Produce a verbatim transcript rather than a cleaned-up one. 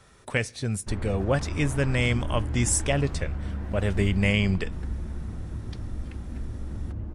Questions to go. What is the name of the skeleton? What have they named